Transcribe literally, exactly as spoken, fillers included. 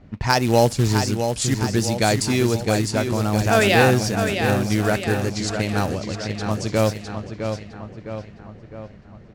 Patty Walters Patty is a Walters super Patty busy Walters guy too with what he's got going on with As It Is, and oh, yeah. a new record oh, yeah. that just came out what like six months ago. Six months ago. Six months ago.